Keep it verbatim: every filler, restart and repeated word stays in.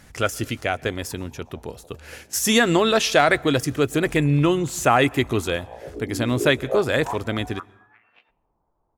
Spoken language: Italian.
classificata e messa in un certo posto, sia non lasciare quella situazione che non sai che cos'è, perché se non sai che cos'è è fortemente